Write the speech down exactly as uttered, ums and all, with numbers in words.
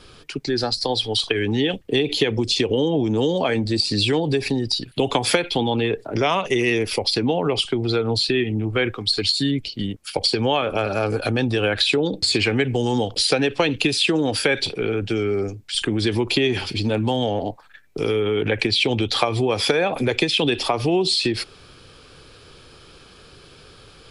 Toutes les instances vont se réunir et qui aboutiront ou non à une décision définitive. Donc en fait, on en est là et forcément, lorsque vous annoncez une nouvelle comme celle-ci qui forcément a, a, amène des réactions, c'est jamais le bon moment. Ça n'est pas une question en fait euh, de, puisque vous évoquez finalement en, euh, la question de travaux à faire. La question des travaux, c'est